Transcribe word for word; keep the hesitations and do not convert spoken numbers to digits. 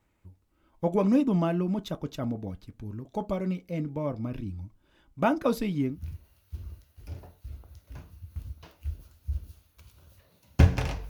Ogwang' noidho malo mochako chamo boche polo koparo ni en bor mar ring'o. Bang' ka oseyieng',